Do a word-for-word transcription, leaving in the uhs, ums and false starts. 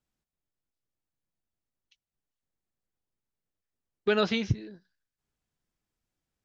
Bueno, sí, sí,